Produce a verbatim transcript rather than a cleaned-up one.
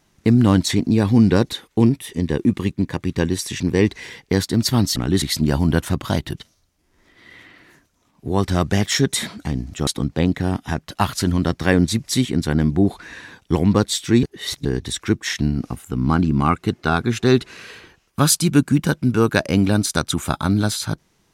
im neunzehnten Jahrhundert und in der übrigen kapitalistischen Welt erst im zwanzigsten Jahrhundert verbreitet. Walter Bagehot, ein Jurist und Banker, hat achtzehnhundertdreiundsiebzig in seinem Buch Lombard Street, The Description of the Money Market dargestellt, was die begüterten Bürger Englands dazu veranlasst hat,